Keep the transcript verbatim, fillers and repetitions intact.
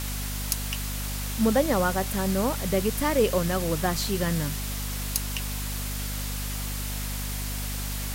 Muthenya wa gatano, ndagĩtarĩ onagwo thaa cigana?